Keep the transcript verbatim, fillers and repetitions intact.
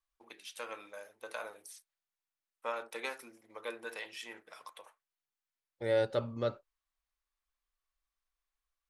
ممكن تشتغل داتا اناليست، فاتجهت لمجال داتا انجينير اكتر. آه، طب ما